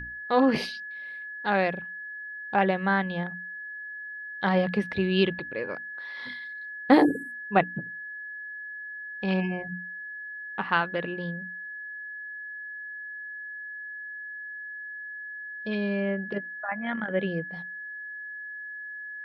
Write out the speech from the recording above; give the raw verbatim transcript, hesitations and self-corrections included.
Uy, a ver, Alemania. Ay, hay que escribir, qué presa. Bueno, eh, ajá, Berlín. Eh, de España a Madrid.